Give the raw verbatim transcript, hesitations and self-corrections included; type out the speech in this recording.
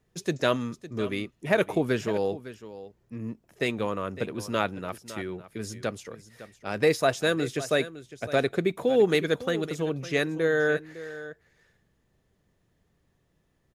just a dumb just a movie. Dumb it had a cool visual, a cool visual thing going on, but it was not enough to. It was a dumb story. Uh, they slash them is just like I thought it could be cool. Maybe they're playing with this whole gender.